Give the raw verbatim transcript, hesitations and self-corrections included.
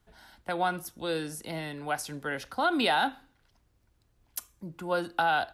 that once was in Western British Columbia was uh,